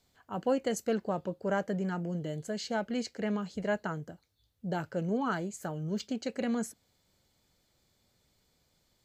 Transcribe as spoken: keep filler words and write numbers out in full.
Apoi te speli cu apă curată din abundență și aplici crema hidratantă. Dacă nu ai sau nu știi ce cremă